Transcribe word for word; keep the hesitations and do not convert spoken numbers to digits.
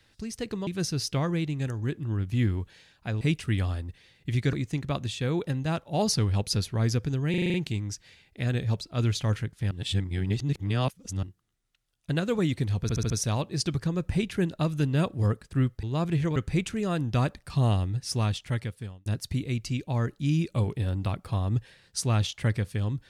please take a moment, leave us a star rating and a written review. I Patreon if you could what you think about the show, and that also helps us rise up in the rankings, and it helps other Star Trek fans. Another way you can help us out is to become a patron of the network through love to hear what patreon.com slash trekafilm. That's P A T R E O N dot com slash trekafilm.